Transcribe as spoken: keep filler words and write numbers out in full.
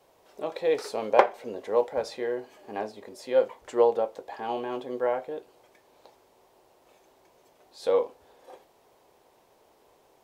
Okay, so I'm back from the drill press here, and as you can see, I've drilled up the panel mounting bracket. So